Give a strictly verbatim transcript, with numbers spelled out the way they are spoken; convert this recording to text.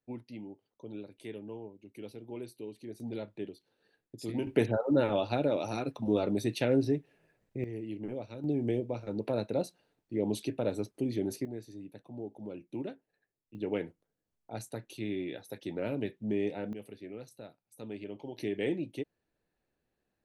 último con el arquero, no, yo quiero hacer goles, todos quieren ser delanteros. Entonces me Sí. empezaron a bajar, a bajar, como darme ese chance, eh, irme bajando, irme bajando para atrás, digamos que para esas posiciones que necesita como, como altura. Y yo, bueno, hasta que, hasta que nada, me, me, ah, me ofrecieron hasta, hasta me dijeron como que ven y qué.